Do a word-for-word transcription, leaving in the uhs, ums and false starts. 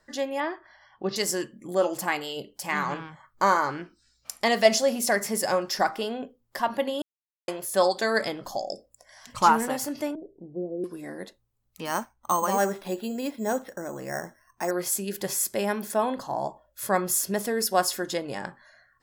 Virginia, which is a little tiny town. Mm-hmm. Um, and eventually he starts his own trucking company, Filder and Coal. Classic. Do you know something really weird? Yeah, always. While I was taking these notes earlier, I received a spam phone call from Smithers, West Virginia.